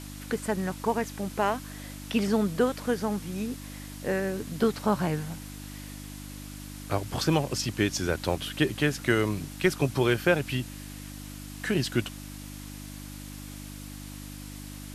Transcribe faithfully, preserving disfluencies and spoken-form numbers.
que ça ne leur correspond pas, qu'ils ont d'autres envies, euh, d'autres rêves. Alors pour s'émanciper de ces attentes, qu'est-ce que, qu'est-ce qu'on pourrait faire et puis que risque-t-on